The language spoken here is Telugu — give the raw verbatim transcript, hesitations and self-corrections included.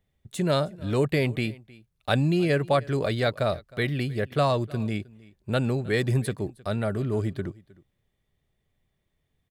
వచ్చిన లోటేంటి, అన్ని ఏర్పాట్లూ అయ్యాక పెళ్ళి ఎట్లా ఆగుతుంది, నన్ను వేధించకు, అన్నాడు లోహితుడు.